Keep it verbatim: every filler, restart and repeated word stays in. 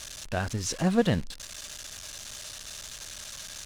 That is evident.